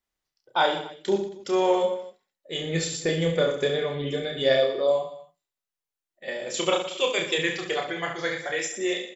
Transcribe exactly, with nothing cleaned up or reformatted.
hai tutto il mio sostegno per ottenere un milione di euro, eh, soprattutto perché hai detto che la prima cosa che faresti